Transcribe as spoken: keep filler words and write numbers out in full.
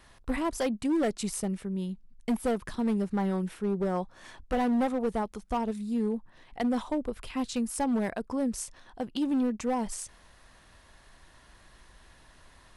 Perhaps I do let you send for me, instead of coming of my own free will, but I'm never without the thought of you, and the hope of catching somewhere a glimpse of even your dress.